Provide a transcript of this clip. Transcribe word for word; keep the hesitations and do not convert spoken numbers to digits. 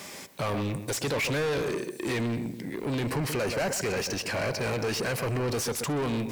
Ähm, es geht auch schnell eben um den Punkt vielleicht Werksgerechtigkeit, ja, dass ich einfach nur das jetzt tue und